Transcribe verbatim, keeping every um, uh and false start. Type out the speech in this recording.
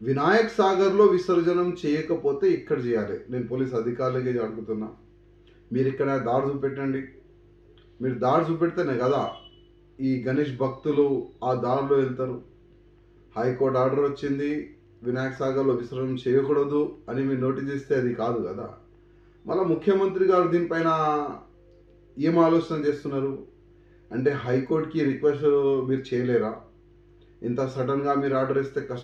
వినాయక్ సాగర్లో విసర్జనం చేయకపోతే ఇక్కడ చేయాలి. నేను పోలీస్ అధికారులకే అడుగుతున్నా, మీరు ఇక్కడ దారి చూపెట్టండి. మీరు దారి చూపెడితేనే కదా ఈ గణేష్ భక్తులు ఆ దారిలో వెళ్తారు. హైకోర్టు ఆర్డర్ వచ్చింది, వినాయక్ సాగర్లో విసర్జనం చేయకూడదు అని మీరు నోటీస్ ఇస్తే అది కాదు కదా. మళ్ళీ ముఖ్యమంత్రి గారు దీనిపైన ఏం ఆలోచన చేస్తున్నారు అంటే హైకోర్టుకి రిక్వెస్ట్ మీరు చేయలేరా? ఇంత సడన్గా మీరు ఆర్డర్ ఇస్తే కష్టం.